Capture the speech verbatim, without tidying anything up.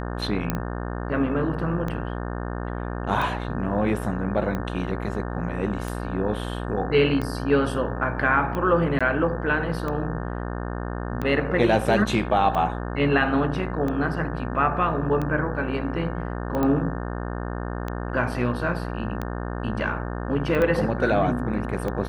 Sí. Y a mí me gustan muchos. Ay, no, y estando en Barranquilla que se come delicioso. Delicioso. Acá por lo general los planes son ver Que la películas salchipapa. en la noche con una salchipapa, un buen perro caliente con gaseosas y, y ya. Muy chévere ese ¿Cómo te la vas plan. con el queso